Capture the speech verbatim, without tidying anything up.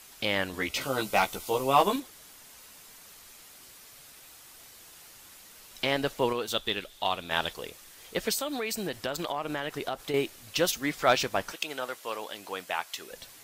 and return back to photo album. And the photo is updated automatically. If for some reason it doesn't automatically update, just refresh it by clicking another photo and going back to it.